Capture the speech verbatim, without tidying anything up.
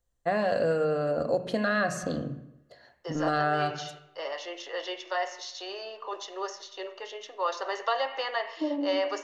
é, uh, opinar, assim. Exatamente. Mas. É, a gente, a gente vai assistir e continua assistindo porque a gente gosta. Mas vale a pena, é, você